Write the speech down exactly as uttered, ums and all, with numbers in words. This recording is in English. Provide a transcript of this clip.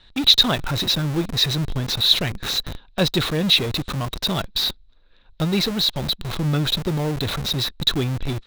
Each type has its own weaknesses and points of strengths, as differentiated from other types, and these are responsible for most of the moral differences between people.